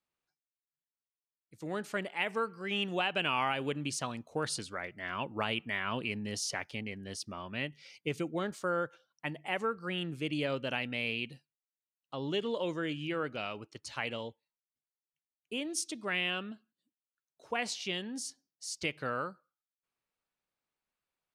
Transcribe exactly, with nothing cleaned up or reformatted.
If it weren't for an evergreen webinar, I wouldn't be selling courses right now, right now, in this second, in this moment. If it weren't for an evergreen video that I made a little over a year ago with the title, Instagram questions sticker